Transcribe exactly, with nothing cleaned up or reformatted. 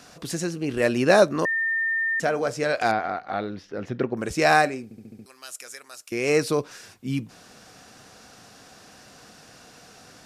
pues esa es mi realidad, ¿no? Salgo así a, a, al, al centro comercial y con más que hacer más que eso, y